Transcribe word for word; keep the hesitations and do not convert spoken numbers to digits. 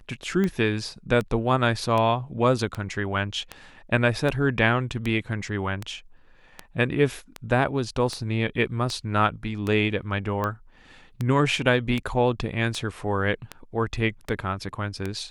The truth is that the one I saw was a country wench, and I set her down to be a country wench. And if that was Dulcinea, it must not be laid at my door, nor should I be called to answer for it, or take the consequences.